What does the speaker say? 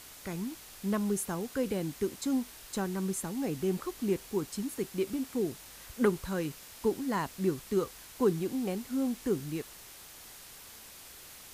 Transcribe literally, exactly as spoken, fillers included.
Cánh năm mươi sáu cây đèn tượng trưng cho năm mươi sáu ngày đêm khốc liệt của chiến dịch Điện Biên Phủ, đồng thời cũng là biểu tượng của những nén hương tưởng niệm.